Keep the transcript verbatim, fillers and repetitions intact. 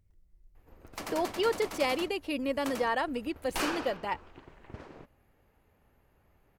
Tokyo च चेरी दे खिड़ने दा नजारा मिगी परसिन्न करदा ऐ।